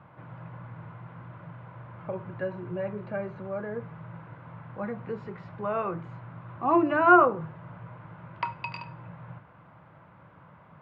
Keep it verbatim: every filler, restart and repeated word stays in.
Hope it doesn't magnetize the water. What if this explodes? Oh no!